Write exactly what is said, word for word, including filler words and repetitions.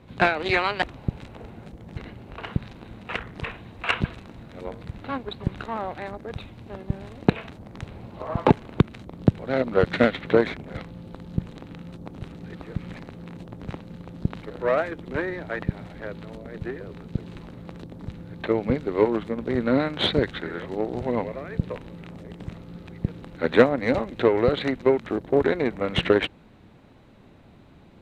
Uh, Hello? Congressman Carl Albert. Uh, what happened to that transportation bill? They just surprised me. I, I had no idea that they were. They told me the vote was going to be nine six. It is overwhelming. What I thought. I, now, John Young told us he'd vote to report any administration.